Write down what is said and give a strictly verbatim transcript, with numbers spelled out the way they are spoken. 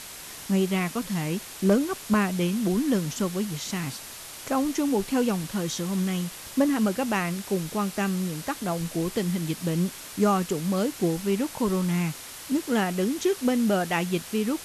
Ngoài ra có thể lớn gấp ba đến bốn lần so với dịch SARS. Trong chuyên mục Theo dòng thời sự hôm nay, Minh Hà mời các bạn cùng quan tâm những tác động của tình hình dịch bệnh do chủng mới của virus corona, nhất là đứng trước bên bờ đại dịch virus